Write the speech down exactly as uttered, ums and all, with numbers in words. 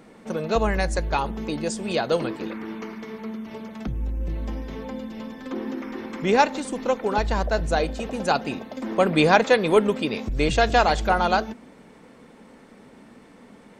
रंग भरण्याचं काम तेजस्वी यादवनं केलं। बिहारची सूत्र कोणाच्या हातात जायची ती जातील, पण बिहारच्या निवडणुकीने देशाच्या राजकारणाला